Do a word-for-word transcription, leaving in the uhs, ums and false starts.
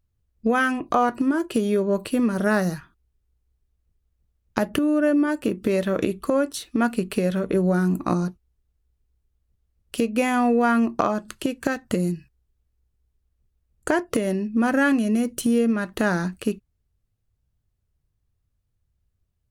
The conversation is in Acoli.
Wang ot ma kiyubo ki maraya. Ature ma kipito i koc ma kiketo i wang ot. Kigengo wang ot ki katen. Katen ma rangine tye matar ki